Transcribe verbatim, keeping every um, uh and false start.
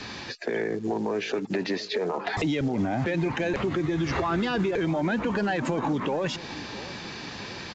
Este mult mai ușor de gestionat. E bună, pentru că tu când te duci cu amiabil în momentul când ai făcut-o